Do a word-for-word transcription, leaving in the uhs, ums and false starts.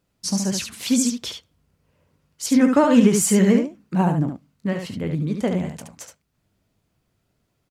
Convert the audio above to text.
sensation physique. Si le corps il est serré, bah non, la, la limite elle est atteinte.